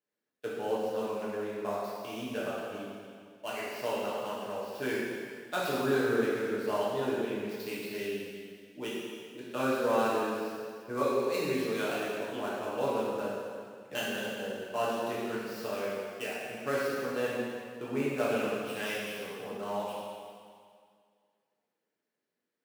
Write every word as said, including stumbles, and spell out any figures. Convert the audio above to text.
support sort of a million bucks either. He, like it's sold up contracts too. That's a really, really good result. Nearly winning this T T with, with those riders who are individually are like a lot of the, and the, the budget difference. So yeah, impressive from them. The win, I don't know if it changed or not.